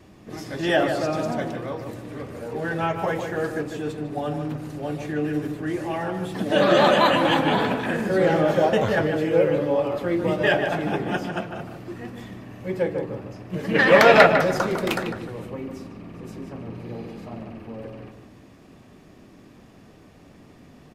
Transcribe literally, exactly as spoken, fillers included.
Yes, uh, we're not quite sure if it's just one one cheerleader with three arms. Or three arms, cheerleaders, or three one cheerleaders. We take all those. Let's keep it to weights to see some of the old sign up for it.